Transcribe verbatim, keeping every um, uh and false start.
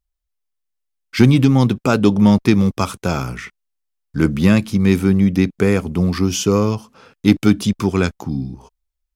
Je n'y demande pas d'augmenter mon partage. Le bien qui m'est venu des pères dont je sors est petit pour la cour.